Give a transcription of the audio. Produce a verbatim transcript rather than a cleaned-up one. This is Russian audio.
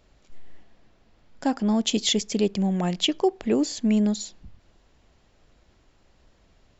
как научить шестилетнему мальчику плюс минус